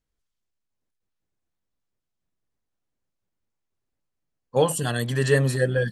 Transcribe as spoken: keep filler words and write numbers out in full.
Olsun yani gideceğimiz yerler.